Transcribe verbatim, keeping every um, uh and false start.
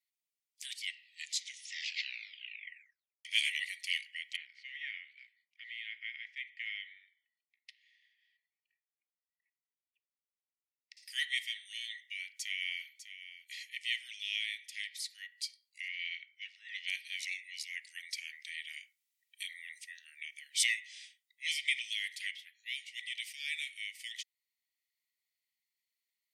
For the, it's the future. And then we can talk about that. So yeah, I mean, I, I think, um, correct me if I'm wrong, but uh, to, if you ever lie in TypeScript, uh, the root of it is always like runtime data in one form or another. So what does it mean to lie in TypeScript? Well, when you define a, a function